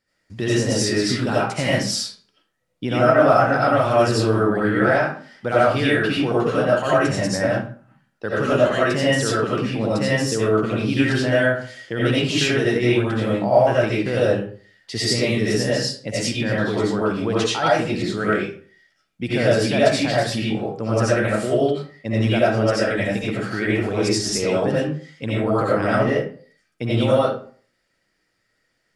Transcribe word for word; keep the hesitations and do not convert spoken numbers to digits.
businesses who got tents. You know, you know I, don't know, I, don't, I don't know how it is over where you're at, but out here, people are putting up party tents, man. They're putting up party tents, they were putting people in tents, they were putting heaters in there. They were making sure that they were doing all that they could to stay in business and to keep their employees working, which I think is great. Because you got two types of people, the ones that are going to fold, and then you got the ones that are going to think of creative ways to stay open and work around it. And you know what?